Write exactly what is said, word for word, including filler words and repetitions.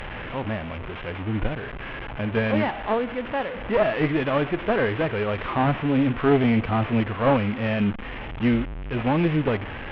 oh man, like this guy's even better. And then, oh yeah, always gets better. Yeah, it, it always gets better, exactly. Like constantly improving and constantly growing. And you, as long as you like